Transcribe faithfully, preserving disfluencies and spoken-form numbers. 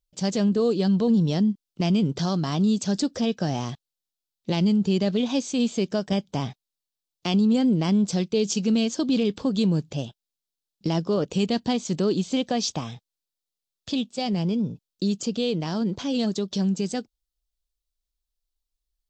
저 정도 연봉이면 나는 더 많이 저축할 거야. 라는 대답을 할 수 있을 것 같다. 아니면 난 절대 지금의 소비를 포기 못해. 라고 대답할 수도 있을 것이다. 필자 나는 이 책에 나온 파이어족 경제적